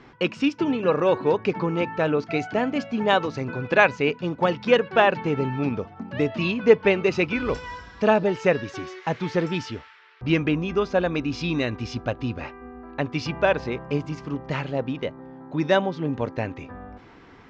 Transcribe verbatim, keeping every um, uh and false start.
Existe un hilo rojo que conecta a los que están destinados a encontrarse en cualquier parte del mundo. De ti depende seguirlo. Travel Services, a tu servicio. Bienvenidos a la medicina anticipativa. Anticiparse es disfrutar la vida. Cuidamos lo importante.